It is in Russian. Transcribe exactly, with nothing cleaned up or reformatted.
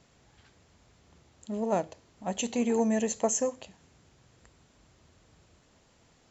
влад а четыре умер из посылки